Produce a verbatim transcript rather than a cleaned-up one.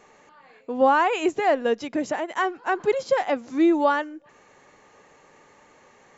Why is that a legit question I I'm I'm pretty sure everyone